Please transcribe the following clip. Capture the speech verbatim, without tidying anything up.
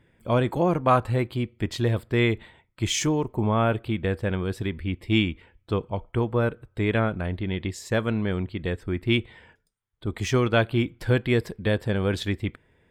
और एक और बात है कि पिछले हफ्ते किशोर कुमार की डेथ एनिवर्सरी भी थी, तो अक्टूबर तेरह नाइनटीन एटी सेवन में उनकी डेथ हुई थी, तो किशोर दा की थर्टियथ डेथ एनिवर्सरी थी।